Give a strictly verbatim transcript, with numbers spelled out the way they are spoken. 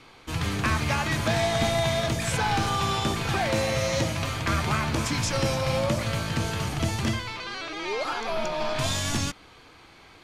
I've got it bad, so bad. I'm like a teacher.